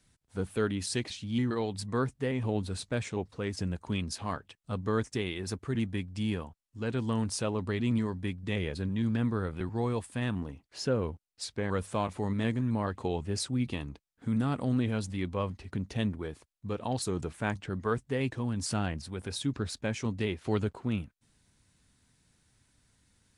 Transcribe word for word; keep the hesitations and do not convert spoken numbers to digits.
The thirty-six-year-old's birthday holds a special place in the Queen's heart. A birthday is a pretty big deal, let alone celebrating your big day as a new member of the royal family. So, spare a thought for Meghan Markle this weekend, who not only has the above to contend with, but also the fact her birthday coincides with a super special day for the Queen.